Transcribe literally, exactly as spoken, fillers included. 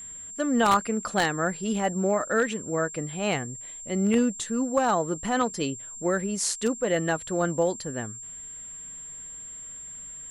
Them knock and clamor, he had more urgent work in hand, and knew too well the penalty were he stupid enough to unbolt to them.